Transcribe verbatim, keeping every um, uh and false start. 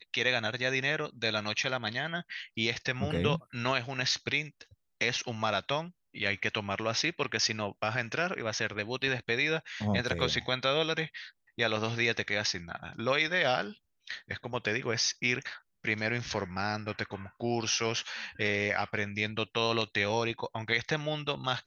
quiere ganar ya dinero de la noche a la mañana y este mundo Ok. no es un sprint, es un maratón y hay que tomarlo así porque si no vas a entrar y va a ser debut y despedida, Ok. entras con cincuenta dólares y a los dos días te quedas sin nada. Lo ideal es, como te digo, es ir primero informándote como cursos, eh, aprendiendo todo lo teórico, aunque este mundo más